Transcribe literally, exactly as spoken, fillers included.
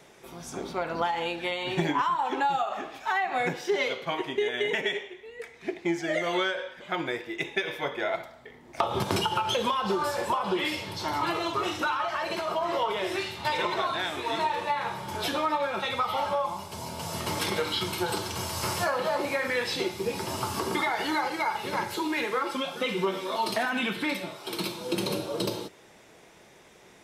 Or some sort of Latin game. I don't know. I ain't worth shit. The pumpkin game. He said, you know what? I'm naked. Fuck y'all. It's my boots. My boots. Nah, I didn't get no phone call yet. Hey, come on down. What you doing over there? Taking my phone call? You got a shoot for Hell yeah, he gave me that shit. You got, you got, you got, you got two minutes, bro. Thank you, bro. And I need a fifty.